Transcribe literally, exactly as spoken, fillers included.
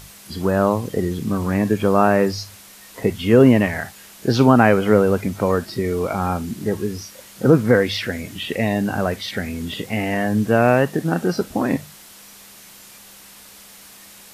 as well. It is Miranda July's Kajillionaire. This is one I was really looking forward to. Um, it was it looked very strange, and I like strange, and uh, it did not disappoint.